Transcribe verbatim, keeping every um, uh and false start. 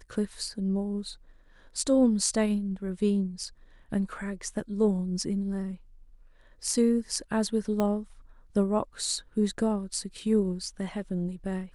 cliffs and moors, storm-stained ravines, and crags that lawns inlay, soothes as with love the rocks whose God secures the heavenly bay.